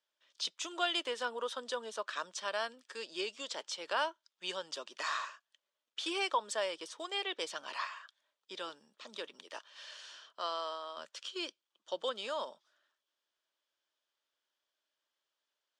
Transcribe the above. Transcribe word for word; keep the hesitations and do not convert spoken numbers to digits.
집중관리 대상으로 선정해서 감찰한 그 예규 자체가 위헌적이다. 피해 검사에게 손해를 배상하라. 이런 판결입니다. 어, 특히 법원이요.